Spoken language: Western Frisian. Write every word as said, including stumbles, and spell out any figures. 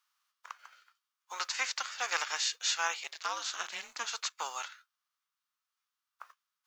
honderdfyftich frijwilligers soargje dat alles rint as it spoar.